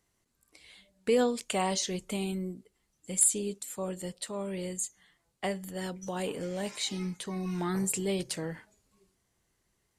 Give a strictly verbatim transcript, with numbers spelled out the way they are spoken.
Bill Cash retained the seat for the Tories at the by-election two months later.